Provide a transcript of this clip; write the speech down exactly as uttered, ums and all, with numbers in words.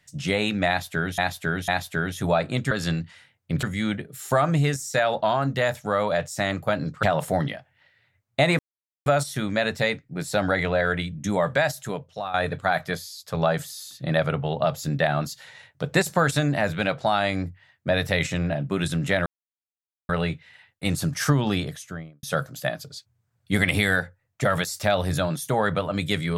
Jay Masters, Masters, Masters, who I inter- interviewed from his cell on death row at San Quentin, California. Any of us who meditate with some regularity do our best to apply the practice to life's inevitable ups and downs. But this person has been applying meditation and Buddhism generally in some truly extreme circumstances. You're going to hear Jarvis tell his own story, but let me give you